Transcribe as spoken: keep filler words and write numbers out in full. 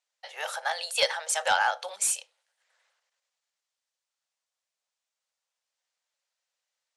感觉很难理解他们想表达的东西。